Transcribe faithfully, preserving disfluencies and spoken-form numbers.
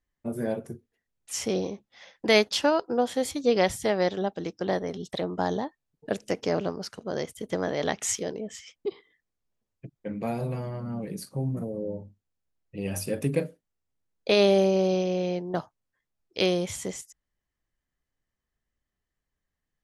Asearte. Sí. De hecho, no sé si llegaste a ver la película del Tren Bala, ahorita que hablamos como de este tema de la acción y así. En bala es como eh, asiática. Eh, no, es,